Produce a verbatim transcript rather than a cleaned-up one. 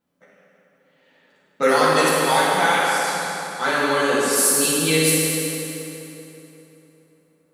But on this podcast, I am one of the sneakiest